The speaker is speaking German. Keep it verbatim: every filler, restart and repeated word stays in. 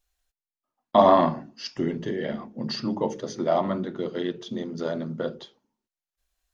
Ah, stöhnte er und schlug auf das lärmende Gerät neben seinem Bett.